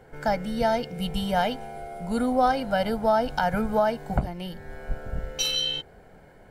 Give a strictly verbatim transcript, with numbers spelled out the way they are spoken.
கதியாய் விதியாய் குருவாய் வருவாய் அருள்வாய் குகனே.